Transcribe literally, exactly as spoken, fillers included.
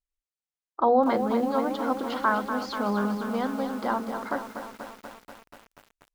A woman leaning over to help a child in a stroller with a man laying down in the park.